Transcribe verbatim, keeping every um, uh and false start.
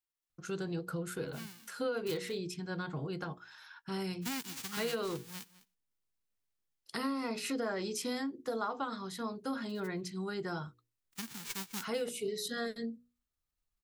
说的流口水了，特别是以前的那种味道，哎，还有，哎，是的，以前的老板好像都很有人情味的，还有学生，